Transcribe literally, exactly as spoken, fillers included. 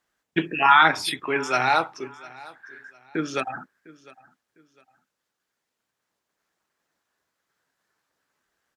De plástico, exato. Exato, exato, exato.